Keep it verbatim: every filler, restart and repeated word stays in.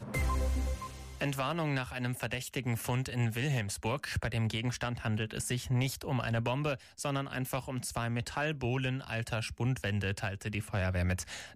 Entwarnung nach einem verdächtigen Fund in Wilhelmsburg. Bei dem Gegenstand handelt es sich nicht um eine Bombe, sondern einfach um zwei Metallbohlen alter Spundwände, teilte die Feuerwehr mit.